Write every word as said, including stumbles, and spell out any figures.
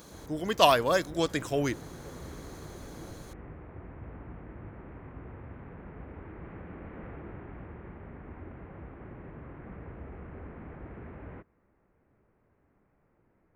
กูก็ไม่ต่อยเว้ยกูกลัวติดโควิด